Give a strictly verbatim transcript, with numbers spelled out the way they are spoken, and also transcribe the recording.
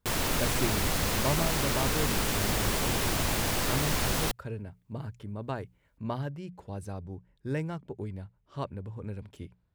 ꯇꯁꯦꯡꯅ ꯃꯃꯥꯡꯗ ꯕꯥꯕꯔꯅ ꯁꯥꯟꯇꯤ ꯑꯃꯁꯨꯡ ꯈꯔꯅ ꯃꯍꯥꯛꯀꯤ ꯃꯕꯥꯏ ꯃꯥꯍꯗꯤ ꯈ꯭ꯋꯥꯖꯥꯕꯨ ꯂꯩꯉꯥꯛꯄ ꯑꯣꯏꯅ ꯍꯥꯞꯅꯕ ꯍꯣꯠꯅꯔꯝꯈꯤ꯫